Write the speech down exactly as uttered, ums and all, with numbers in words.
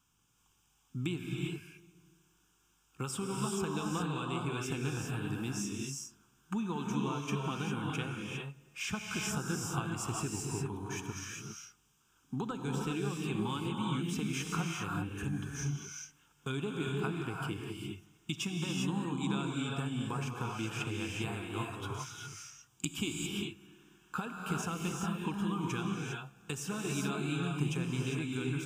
bir. Resulullah sallallahu aleyhi ve sellem Efendimiz bu yolculuğa çıkmadan önce şak-ı sadr hadisesi vuku bulmuştur. Bu da gösteriyor ki manevi yükseliş kalple mümkündür. Öyle bir kalple ki içinde nur-u ilahiden başka bir şeye yer yoktur. iki. Kalp kesafetten kurtulunca esrar-ı ilahinin tecellileri gönlü